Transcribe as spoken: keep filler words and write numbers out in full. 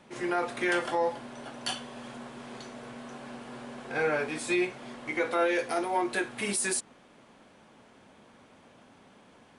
if you're not careful. Alright, you see, we got our unwanted pieces.